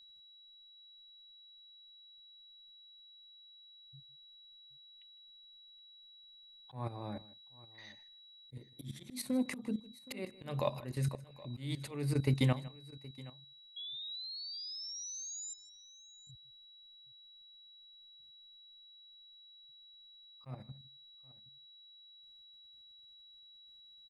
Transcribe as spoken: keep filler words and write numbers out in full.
はいはい。え、イギリスの曲って、なんかあれですか、ビートルズ的な？はい。